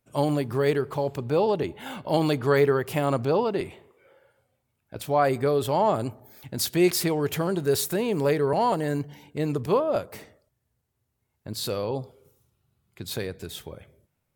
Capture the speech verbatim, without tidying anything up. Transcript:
Only greater culpability, only greater accountability. That's why he goes on and speaks. He'll return to this theme later on in, in the book. And so, you could say it this way.